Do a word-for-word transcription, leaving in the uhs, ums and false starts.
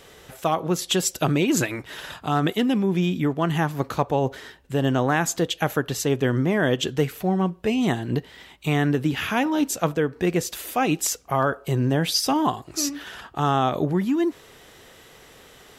thought was just amazing. Um, in the movie, you're one half of a couple that in a last-ditch effort to save their marriage, they form a band, and the highlights of their biggest fights are in their songs. Mm. Uh, were you in...